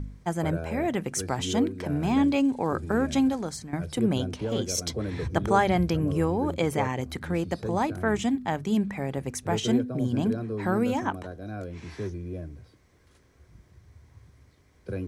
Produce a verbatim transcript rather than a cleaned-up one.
as an imperative expression commanding or urging the listener to make haste. The polite ending yo is added to create the polite version of the imperative expression, meaning hurry up.